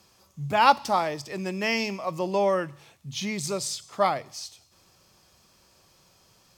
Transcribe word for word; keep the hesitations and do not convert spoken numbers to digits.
baptized in the name of the Lord Jesus Christ.